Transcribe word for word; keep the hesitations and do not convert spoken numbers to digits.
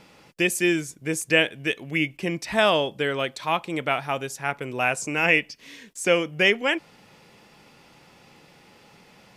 this is this de- th- we can tell they're like talking about how this happened last night. So they went